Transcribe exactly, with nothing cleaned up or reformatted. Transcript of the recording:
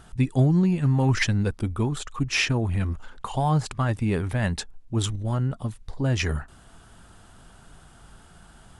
The only emotion that the ghost could show him caused by the event was one of pleasure.